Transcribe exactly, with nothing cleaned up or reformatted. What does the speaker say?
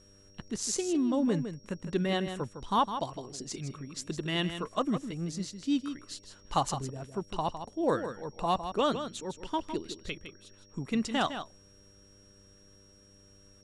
At the same moment that the demand for pop bottles is increased, the demand for other things is decreased. Possibly that for popcorn, or pop guns, or populist papers. Who can tell?